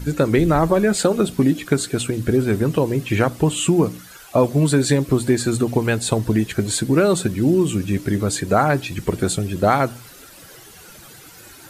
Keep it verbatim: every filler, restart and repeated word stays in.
e também na avaliação das políticas que a sua empresa eventualmente já possua. Alguns exemplos desses documentos são política de segurança, de uso, de privacidade, de proteção de dados.